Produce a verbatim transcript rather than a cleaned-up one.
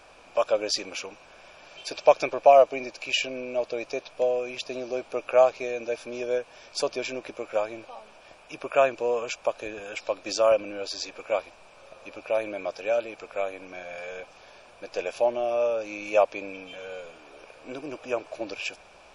pak agresiv më shumë. Se të paktën përpara prindit kishin autoritet, po ishte një lloj përkrahje ndaj fëmijëve. Sot jo që nuk i përkrahin. I përkrahin, po është pak është pak bizare mënyra se si i përkrahin. I përkrahin me materiale, i përkrahin me me telefona, i japin nuk nuk jam kundër që